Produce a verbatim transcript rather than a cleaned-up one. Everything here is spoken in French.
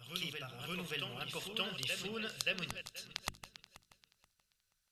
Renouvellement important des faunes d'ammonites.